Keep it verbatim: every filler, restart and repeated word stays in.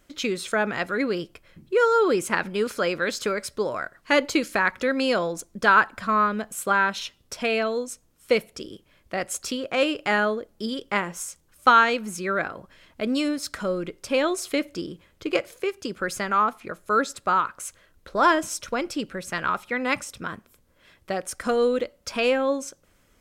to choose from every week, you'll always have new flavors to explore. Head to factormeals.com slash tales fifty. That's T A L E S five zero. And use code tales fifty to get fifty percent off your first box, plus twenty percent off your next month. That's code tales